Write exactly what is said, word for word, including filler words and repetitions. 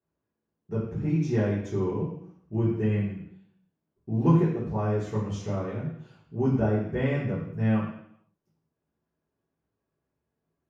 the P G A Tour would then look at the players from Australia. Would they ban them? Now,